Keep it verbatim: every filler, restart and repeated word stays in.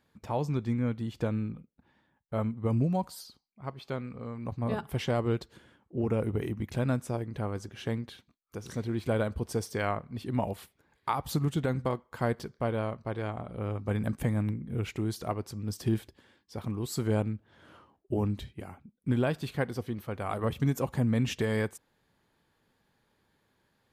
tausende Dinge, die ich dann ähm, über Momox habe ich dann äh, nochmal ja. verscherbelt oder über E B Kleinanzeigen teilweise geschenkt. Das ist natürlich leider ein Prozess, der nicht immer auf absolute Dankbarkeit bei der bei der äh, bei den Empfängern äh, stößt, aber zumindest hilft, Sachen loszuwerden. Und ja, eine Leichtigkeit ist auf jeden Fall da. Aber ich bin jetzt auch kein Mensch, der jetzt